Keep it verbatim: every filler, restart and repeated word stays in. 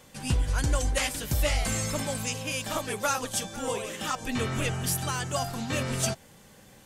I know that's a fact. Come over here, come and ride with your boy. Hop in the whip and slide off and live with you.